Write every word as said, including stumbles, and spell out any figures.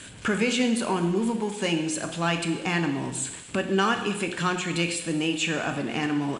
Provisions on movable things apply to animals, but not if it contradicts the nature of an animal